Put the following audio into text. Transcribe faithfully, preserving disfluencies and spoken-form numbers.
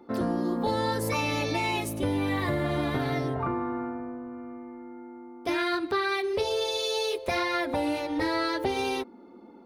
tu voz celestial. Campanita de nave.